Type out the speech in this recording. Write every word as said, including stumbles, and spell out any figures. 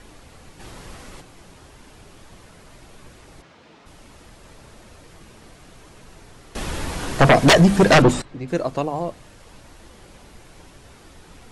طبعا لا دي فرقه، بص دي فرقه طالعه